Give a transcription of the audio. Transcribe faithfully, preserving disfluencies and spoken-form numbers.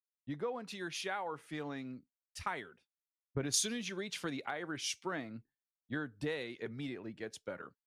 You go into your shower feeling tired, but as soon as you reach for the Irish Spring, your day immediately gets better.